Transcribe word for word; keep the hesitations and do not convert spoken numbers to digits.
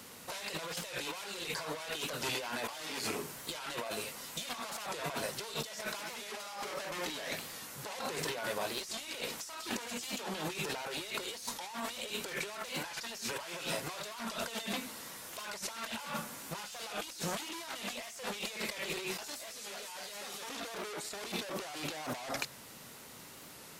नवश्ता दीवार ये लिखा हुआ है कि तब्दीली आने वाली है, जरूर ये आने वाली है। ये मकाफा पे अमल है जो जैसा कहते हैं बेहतरी आएगी, बहुत बेहतरी आने वाली है। इसलिए सबसे बड़ी चीज जो हमें उम्मीद दिला रही है कि इस कौम में एक पेट्रियोटिक नेशनलिस्ट रिवाइवल है, नौजवान तबके में भी पाकिस्तान में अब माशाल्लाह इस मीडिया में भी ऐसे मीडिया की कैटेगरी ऐसे मीडिया आ जाए। सॉरी तौर पे सॉरी तौर पे आ गया बात